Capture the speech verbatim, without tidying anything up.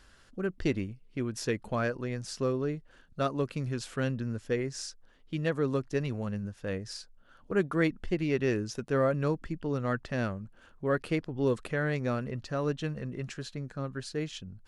"What a pity," he would say quietly and slowly, not looking his friend in the face. He never looked anyone in the face. "What a great pity it is that there are no people in our town who are capable of carrying on intelligent and interesting conversation.